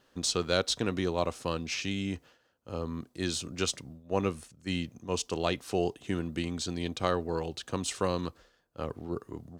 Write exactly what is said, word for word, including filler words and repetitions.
And so that's going to be a lot of fun. She um, is just one of the most delightful human beings in the entire world. Comes from uh, r-